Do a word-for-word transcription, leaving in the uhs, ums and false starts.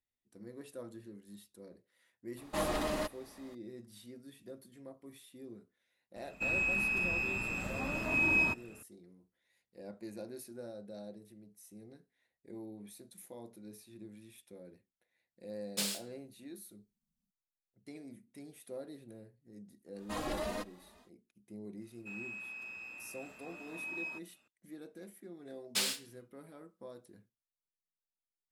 Eu também gostava dos livros de história, mesmo que eles fossem redigidos dentro de uma apostila. É- Era mais que realmente eu achava que ia perder, assim. eu- é, apesar de eu ser da, da área de medicina, eu sinto falta desses livros de história. É, além disso, tem, tem histórias, né, é, de- é, literárias, é, que têm origem em livros, que são tão boas que depois vira até filme, né? Um grande exemplo é o Harry Potter.